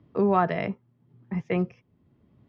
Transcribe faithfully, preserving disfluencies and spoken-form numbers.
Uwade, I think.